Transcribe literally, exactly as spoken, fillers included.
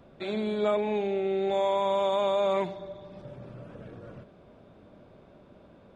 إلا الله